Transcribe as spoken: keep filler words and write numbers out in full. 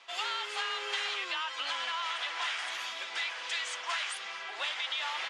What's up? You got blood on your face, a big disgrace, waving your